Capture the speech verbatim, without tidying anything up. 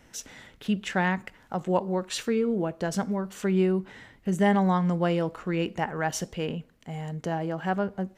Keep track of what works for you, what doesn't work for you, because then along the way you'll create that recipe and uh, you'll have a, a